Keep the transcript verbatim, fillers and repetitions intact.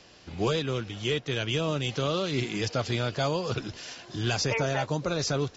El vuelo, el billete, el avión y todo, y, y esto al fin y al cabo, la cesta Exacto. de la compra le sale